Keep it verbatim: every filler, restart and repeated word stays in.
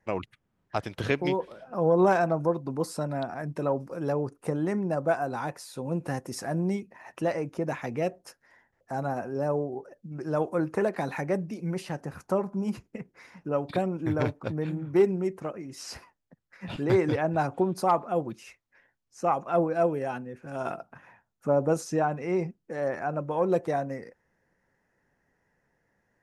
انا قلت هتنتخبني. و... والله انا برضو، بص، انا انت لو لو اتكلمنا بقى العكس وانت هتسألني هتلاقي كده حاجات. انا لو لو قلت لك على الحاجات دي مش هتختارني. لو كان لو من بين مية رئيس. ليه؟ لان هكون صعب قوي. صعب قوي قوي يعني. ف فبس يعني ايه، آه، انا بقول لك يعني